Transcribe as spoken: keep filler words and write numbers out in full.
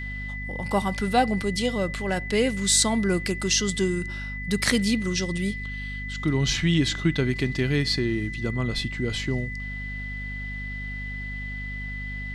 encore un peu vague, on peut dire, pour la paix, vous semble quelque chose de, de crédible aujourd'hui ? Ce que l'on suit et scrute avec intérêt, c'est évidemment la situation